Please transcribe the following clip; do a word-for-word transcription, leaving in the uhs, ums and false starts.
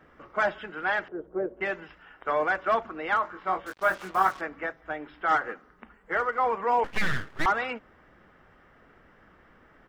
Questions and answers, quiz kids. So let's open the Alka-Seltzer question box and get things started. Here we go with roll. Money.